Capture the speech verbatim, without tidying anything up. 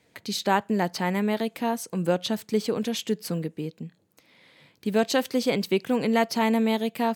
die Staaten Lateinamerikas um wirtschaftliche Unterstützung gebeten. Die wirtschaftliche Entwicklung in Lateinamerika